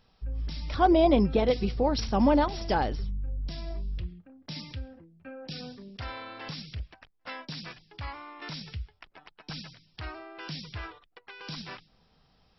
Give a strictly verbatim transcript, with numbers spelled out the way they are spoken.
Come in and get it before someone else does.